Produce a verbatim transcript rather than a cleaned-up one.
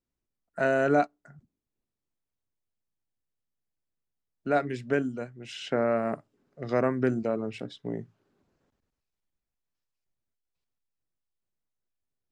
آه لا. لا مش بيل ده، مش آه غرام بيل ده، ولا مش عارف اسمه ايه.